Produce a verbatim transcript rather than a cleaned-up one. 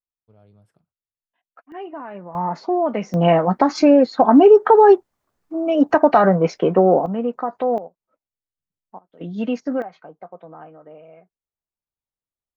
これありますか？海外は、そうですね、私、そう、アメリカはいね、行ったことあるんですけど、アメリカと、あとイギリスぐらいしか行ったことないので。